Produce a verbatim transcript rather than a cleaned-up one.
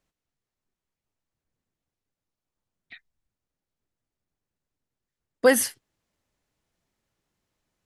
Pues